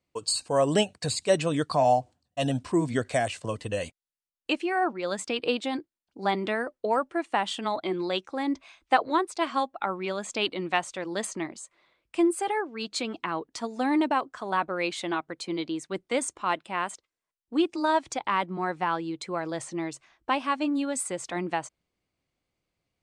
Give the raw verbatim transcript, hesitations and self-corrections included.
for a link to schedule your call and improve your cash flow today. If you're a real estate agent, lender, or professional in Lakeland that wants to help our real estate investor listeners, consider reaching out to learn about collaboration opportunities with this podcast. We'd love to add more value to our listeners by having you assist our investors.